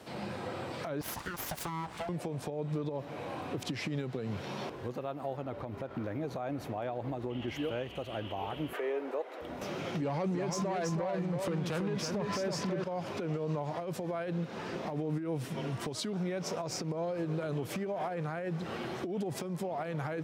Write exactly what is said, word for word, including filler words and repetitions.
als von Ford wieder auf die Schiene bringen. Wird er dann auch in der kompletten Länge sein? Es war ja auch mal so ein Gespräch, dass ein Wagen fehlen wird. Wir haben Wir jetzt haben noch einen Wagen von Chemnitz nach Dresden gebracht, den wir noch aufarbeiten. Aber wir versuchen jetzt erst einmal in einer Vierer-Einheit oder Fünfer-Einheit